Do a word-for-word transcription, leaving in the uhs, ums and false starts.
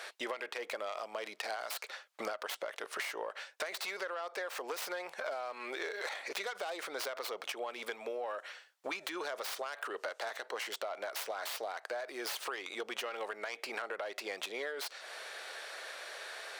you've undertaken a, a mighty task from that perspective, for sure. Thanks to you that are out there for listening. Um, if you got value from this episode, but you want even more, we do have a Slack group at packetpushers.net slash Slack. That is free. You'll be joining over nineteen hundred I T engineers.